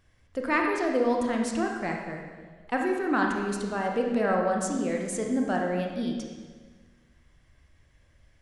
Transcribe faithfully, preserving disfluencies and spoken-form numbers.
The crackers are the old-time store cracker. Every Vermonter used to buy a big barrel once a year to sit in the buttery and eat.